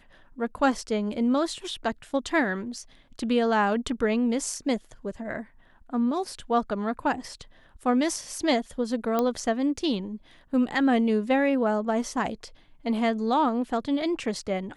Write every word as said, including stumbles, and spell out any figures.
requesting in most respectful terms to be allowed to bring Miss Smith with her, a most welcome request, for Miss Smith was a girl of seventeen, whom Emma knew very well by sight, and had long felt an interest in